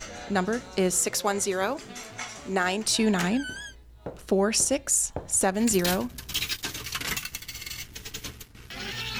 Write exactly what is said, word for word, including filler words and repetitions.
Number is six one zero, nine two nine, four six seven zero.